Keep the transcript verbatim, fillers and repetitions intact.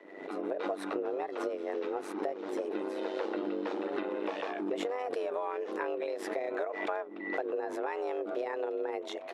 Выпуск номер девяносто девять. Начинает его английская группа под названием Piano Magic.